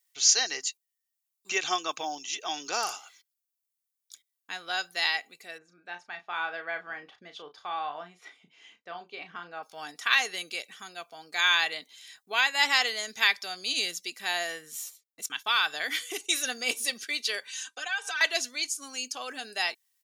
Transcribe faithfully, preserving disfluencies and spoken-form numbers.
percentage get hung up on on God. I love that, because that's my father, Reverend Mitchell Tall. He's, don't get hung up on tithing, get hung up on God. And why that had an impact on me is because it's my father. He's an amazing preacher. But also, I just recently told him that